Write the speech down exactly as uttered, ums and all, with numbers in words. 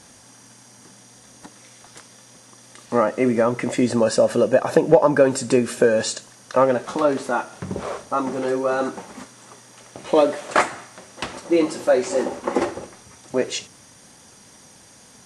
Right, here we go. I'm confusing myself a little bit. I think what I'm going to do first, I'm going to close that. I'm going to um, plug the interface in, which